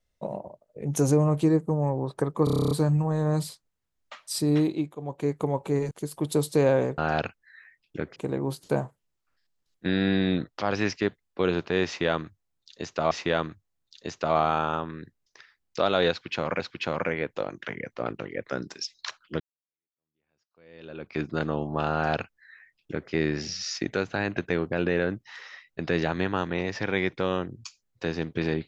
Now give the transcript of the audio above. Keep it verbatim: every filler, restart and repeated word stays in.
o- entonces uno quiere como buscar cosas nuevas, sí, y como que, como que, ¿qué escucha usted? A ver, A ver, lo que... ¿qué le gusta? Mm, parce, es que por eso te decía, estaba, estaba mm, toda la vida escuchado, re escuchado reggaetón, reggaetón, reggaetón. Entonces, lo que es escuela, lo que es Don Omar, lo que es, sí, toda esta gente, Tego Calderón. Entonces ya me mamé ese reggaetón. Entonces empecé